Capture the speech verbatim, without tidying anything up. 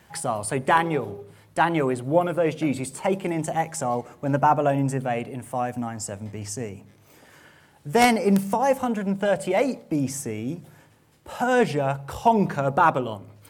exile. So Daniel, Daniel is one of those Jews who's taken into exile when the Babylonians invade in five ninety-seven B C. Then in five thirty-eight B C, Persia conquer Babylon.